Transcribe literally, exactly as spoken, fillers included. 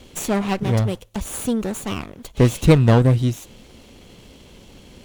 so hard not yeah. to make a single sound. Does Tim know that he's